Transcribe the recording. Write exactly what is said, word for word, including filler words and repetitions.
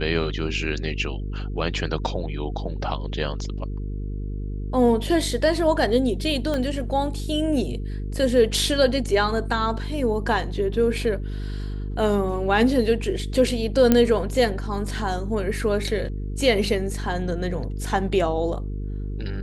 没有就是那种完全的控油控糖这样子吧。哦，确实，但是我感觉你这一顿就是光听你就是吃了这几样的搭配，我感觉就是，嗯，完全就只是就是一顿那种健康餐或者说是健身餐的那种餐标了。嗯。